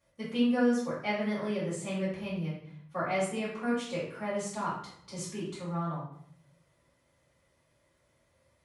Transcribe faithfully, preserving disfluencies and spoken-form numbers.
The Bingos were evidently of the same opinion, for as they approached it, Kreta stopped to speak to Ronald.